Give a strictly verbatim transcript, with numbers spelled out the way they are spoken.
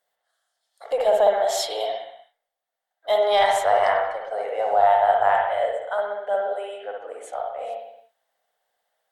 because I miss you. And yes, I am completely aware that that is unbelievably sorry.